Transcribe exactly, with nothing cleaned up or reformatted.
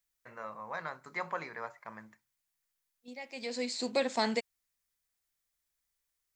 Cuando- Bueno, en tu tiempo libre, básicamente. Mira que yo soy súper fan